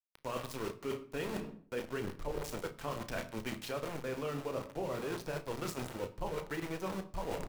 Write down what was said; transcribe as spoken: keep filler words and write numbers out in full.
Clubs are a good thing. They bring poets into contact with each other, and they learn what a bore it is to have to listen to a poet reading his own poem.